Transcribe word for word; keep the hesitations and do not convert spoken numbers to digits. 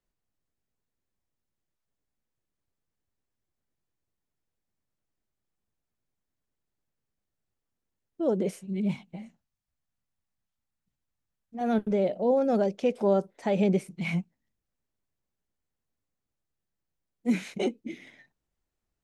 そうですね。なので、追うのが結構大変ですね。